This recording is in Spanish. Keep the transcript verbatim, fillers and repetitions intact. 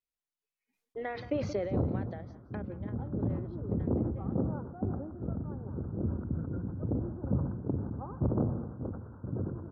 Narcís Hereu Matas, arruinado regresó finalmente.